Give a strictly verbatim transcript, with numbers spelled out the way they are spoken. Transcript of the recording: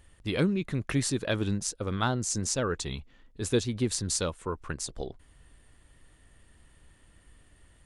The only conclusive evidence of a man's sincerity is that he gives himself for a principle.